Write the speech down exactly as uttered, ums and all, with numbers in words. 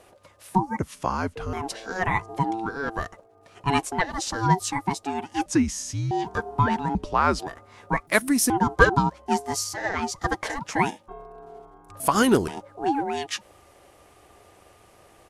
four to five times hotter than lava. And it's not a solid surface, dude. It's a sea of boiling plasma, where every single bubble is the size of a country. Finally, we reach